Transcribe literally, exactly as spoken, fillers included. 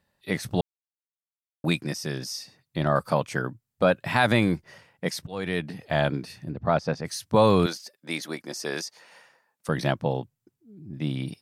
exploit weaknesses in our culture. But having exploited and in the process exposed these weaknesses, for example, the